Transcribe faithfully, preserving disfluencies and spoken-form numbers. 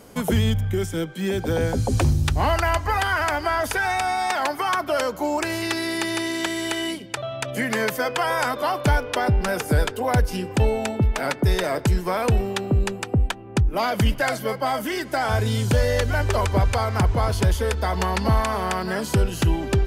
Vite que ses pieds d'air. On apprend à marcher, on va te courir. Tu ne fais pas encore quatre pattes, mais c'est toi qui cours. À Théa, tu vas où? La vitesse peut pas vite arriver. Même ton papa n'a pas cherché ta maman en un seul jour.